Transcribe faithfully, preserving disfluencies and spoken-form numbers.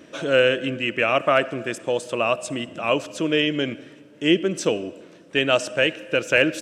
äh, in die Bearbeitung des Postulats mit aufzunehmen. Ebenso den Aspekt der Selbst